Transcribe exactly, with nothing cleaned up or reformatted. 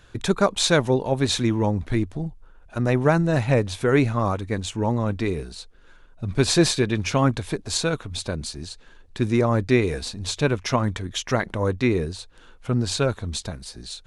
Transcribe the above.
It took up several obviously wrong people, and they ran their heads very hard against wrong ideas, and persisted in trying to fit the circumstances to the ideas instead of trying to extract ideas from the circumstances.